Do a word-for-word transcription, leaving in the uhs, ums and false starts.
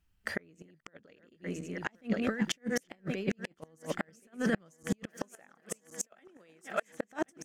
crazy bird lady. Crazy. I think like bird chirps and baby giggles are some of the most beautiful sounds. So anyways, the thoughts of